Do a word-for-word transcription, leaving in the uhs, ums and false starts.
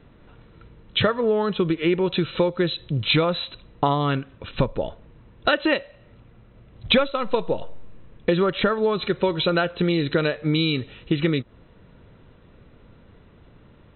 Trevor Lawrence will be able to focus just on football. That's it. Just on football is what Trevor Lawrence can focus on. That to me is going to mean he's going to be